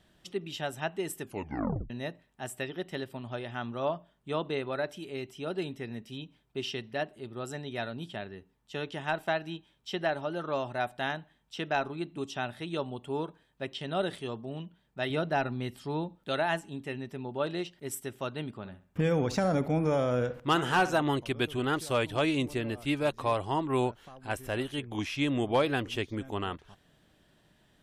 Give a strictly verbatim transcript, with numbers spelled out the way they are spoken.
بیش از حد استفاده از اینترنت از طریق تلفن‌های همراه یا به عبارتی اعتیاد اینترنتی به شدت ابراز نگرانی کرده، چرا که هر فردی چه در حال راه رفتن، چه بر روی دوچرخه یا موتور و کنار خیابون و یا در مترو داره از اینترنت موبایلش استفاده میکنه. من هر زمان که بتونم سایت های اینترنتی و کارهام رو از طریق گوشی موبایلم چک میکنم.